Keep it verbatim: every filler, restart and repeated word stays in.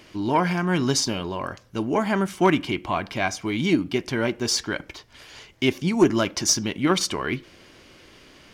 Lorehammer Listener Lore, the Warhammer forty K podcast where you get to write the script. If you would like to submit your story,